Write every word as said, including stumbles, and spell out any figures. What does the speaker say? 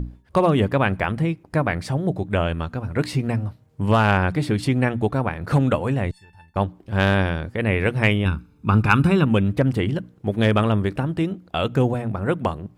Có bao giờ các bạn cảm thấy các bạn sống một cuộc đời mà các bạn rất siêng năng không? Và cái sự siêng năng của các bạn không đổi lại sự thành công. À, cái này rất hay nha. Bạn cảm thấy là mình chăm chỉ lắm. Một ngày bạn làm việc tám tiếng, ở cơ quan bạn rất bận,